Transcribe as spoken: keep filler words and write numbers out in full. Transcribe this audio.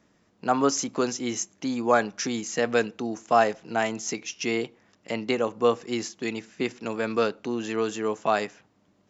number sequence is T one three seven two five nine six J and date of birth is twenty fifth November two zero zero five